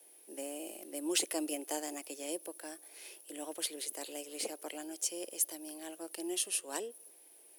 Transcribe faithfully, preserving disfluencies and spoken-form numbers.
de, de música ambientada en aquella época, y luego pues el visitar la iglesia por la noche es también algo que no es usual.